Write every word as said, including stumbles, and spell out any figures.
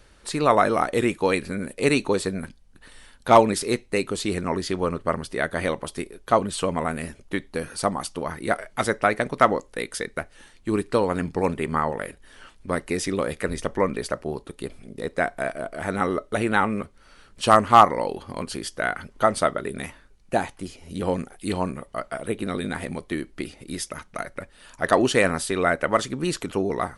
sillä lailla erikoisen, erikoisen kaunis, etteikö siihen olisi voinut varmasti aika helposti kaunis suomalainen tyttö samastua ja asettaa ikään kuin tavoitteeksi, että juuri tollainen blondi mä olen, vaikkei silloin ehkä niistä blondeista puhuttukin. Että hänellä lähinnä on Jean Harlow, on siis tämä kansainvälinen tähti, johon, johon Regina Linna-hemotyyppi istahtaa. Että aika useana sillä, että varsinkin viisikymmentäluvulla